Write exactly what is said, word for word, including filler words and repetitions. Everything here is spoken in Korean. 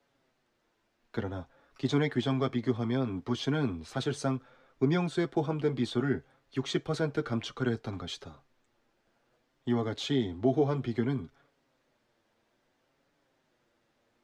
그러나 기존의 규정과 비교하면 부시는 사실상 음영수에 포함된 비소를 육십 퍼센트 감축하려 했던 것이다. 이와 같이 모호한 비교는